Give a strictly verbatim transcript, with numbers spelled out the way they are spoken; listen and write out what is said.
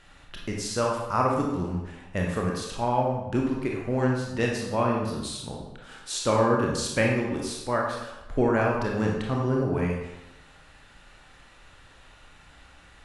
itself out of the gloom, and from its tall, duplicate horns dense volumes of smoke, starred and spangled with sparks, poured out and went tumbling away.